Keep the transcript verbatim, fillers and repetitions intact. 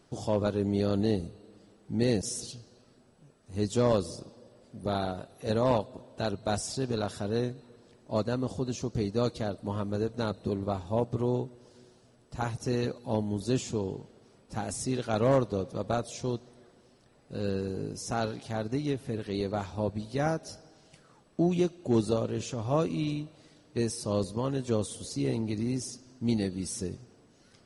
خاورمیانه، مصر، حجاز و عراق در بصره بالاخره آدم خودش رو پیدا کرد. محمد ابن عبدالوهاب رو تحت آموزش و تأثیر قرار داد و بعد شد سرکرده فرقه وهابیت. او یک گزارش‌هایی به سازمان جاسوسی انگلیس می نویسه